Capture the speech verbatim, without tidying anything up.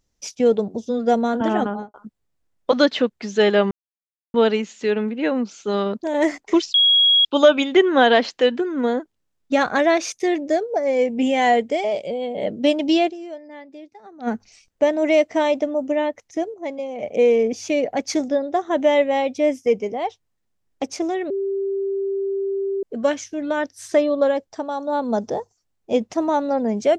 istiyordum uzun zamandır Aa, ama. o da çok güzel ama bu ara istiyorum biliyor musun? Kurs bulabildin mi, araştırdın mı? Ya araştırdım e, bir yerde e, beni bir yere yönlendirdi ama ben oraya kaydımı bıraktım. Hani e, şey açıldığında haber vereceğiz dediler. Açılır mı? Başvurular sayı olarak tamamlanmadı. E, tamamlanınca